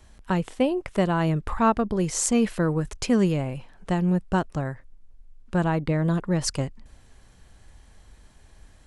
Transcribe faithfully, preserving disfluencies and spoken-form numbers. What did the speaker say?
I think that I am probably safer with Tillier than with Butler, but I dare not risk it.